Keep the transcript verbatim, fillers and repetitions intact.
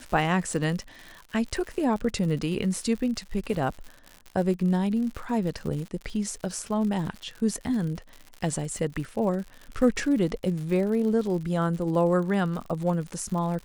By accident, I took the opportunity, in stooping to pick it up, of igniting privately the piece of slow match, whose end, as I said before, protruded a very little beyond the lower rim of one of the smaller